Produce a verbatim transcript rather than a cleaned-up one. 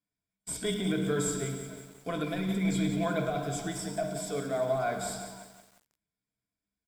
Speaking of adversity, one of the many things we've learned about this recent episode in our lives